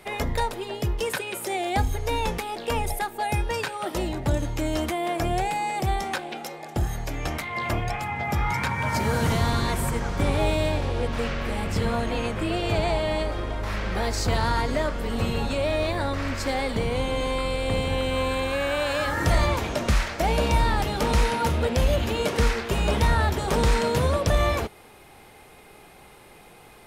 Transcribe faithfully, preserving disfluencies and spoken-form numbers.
कभी किसी से अपने लेके सफर में यूं ही बढ़ते रहे हैं, जो रास्ते दिक्कत जो ने दिए मशाल लिए हम चले। मैं तैयार हूँ अपनी ही